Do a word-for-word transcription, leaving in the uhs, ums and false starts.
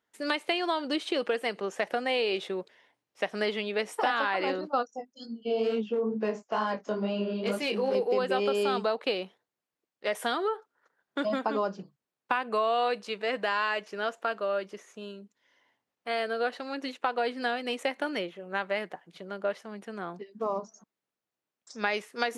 Mas tem o nome do estilo, por exemplo, sertanejo, sertanejo universitário. É, eu gosto de sertanejo, universitário também. Esse, o, o Exalta Samba é o quê? É samba? É pagode. Pagode, verdade. Nossa, pagode, sim. É, não gosto muito de pagode não e nem sertanejo, na verdade. Não gosto muito não. Eu gosto. Mas, mas